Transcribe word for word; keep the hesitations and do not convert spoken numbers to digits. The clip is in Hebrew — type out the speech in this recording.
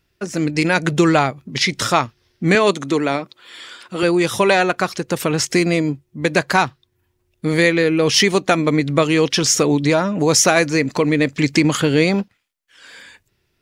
זו מדינה גדולה, בשטחה, מאוד גדולה, הרי הוא יכול היה לקחת את הפלסטינים בדקה, ולהושיב אותם במדבריות של סעודיה, הוא עשה את זה עם כל מיני פליטים אחרים,